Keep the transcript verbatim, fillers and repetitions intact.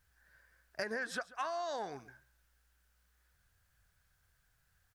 and his own